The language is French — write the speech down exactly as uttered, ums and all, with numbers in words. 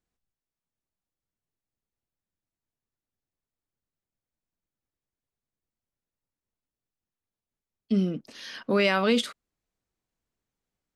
Mhm. Oui, en vrai, je trouve.